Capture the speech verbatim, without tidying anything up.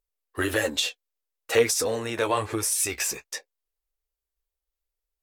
Revenge takes only the one who seeks it.